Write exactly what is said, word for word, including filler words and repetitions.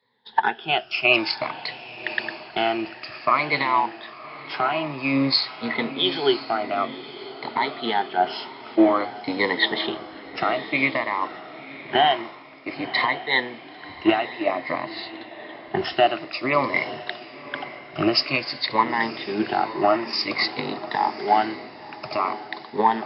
I can't change that. And to find it out, try and use, you can easily find out the I P address for the Unix machine. Try and figure that out. Then, if you type in the I P address instead of its real name, in this case it's one ninety-two dot one sixty-eight dot one dot one